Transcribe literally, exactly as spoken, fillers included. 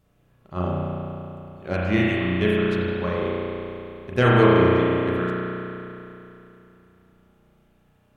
um, a genuine difference in the way, there will be a genuine difference